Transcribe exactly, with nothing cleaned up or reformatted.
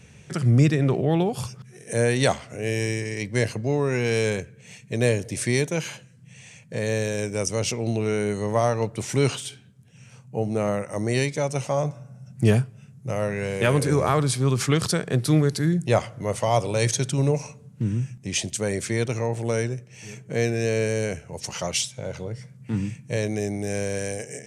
Midden in de oorlog? Uh, ja, uh, ik ben geboren uh, in negentien veertig. Uh, dat was onder, uh, we waren op de vlucht om naar Amerika te gaan. Ja, naar, uh, ja want uw ouders wilden vluchten en toen werd u? Ja, mijn vader leefde toen nog. Mm-hmm. Die is in tweeënveertig overleden. Ja. En, uh, of vergast eigenlijk. Mm-hmm. En in... Uh,